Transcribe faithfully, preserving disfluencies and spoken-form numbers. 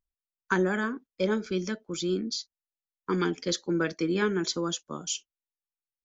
Alhora eren fills de cosins amb el que es convertiria en el seu espòs.